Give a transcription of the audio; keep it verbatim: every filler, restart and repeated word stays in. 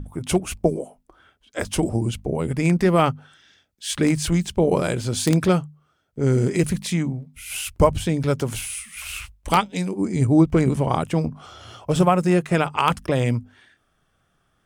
to spor, altså to hovedspor. Ikke? Og det ene, det var Slade Suite-sporet, altså singler, øh, effektive pop-singler, der sprang ind i hovedet på en ud fra radioen. Og så var der det, jeg kalder art glam.